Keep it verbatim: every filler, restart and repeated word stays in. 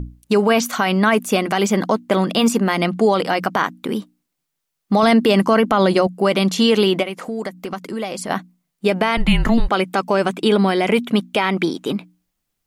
ja West High Knightsien välisen ottelun ensimmäinen puoliaika päättyi. Molempien koripallojoukkueiden cheerleaderit huudattivat yleisöä, ja bändin rumpalit takoivat ilmoille rytmikkään biitin.